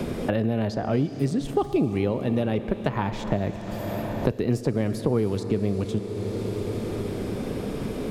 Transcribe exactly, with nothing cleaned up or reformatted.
And then I said, Are you, is this fucking real? And then I picked the hashtag that the Instagram story was giving, which is